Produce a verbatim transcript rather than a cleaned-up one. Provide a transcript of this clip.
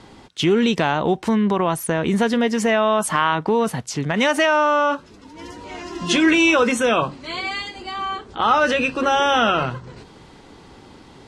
줄리가 오픈 보러 왔어요. 인사 좀 해주세요. 사구사칠. 안녕하세요. 안녕하세요. 줄리 어디 있어요? 네, 내가. 아, 저기 있구나.